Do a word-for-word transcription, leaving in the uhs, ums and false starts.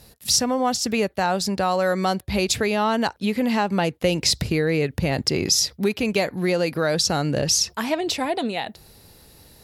If someone wants to be a one thousand dollars a month Patreon, you can have my thanks period panties. We can get really gross on this. I haven't tried them yet.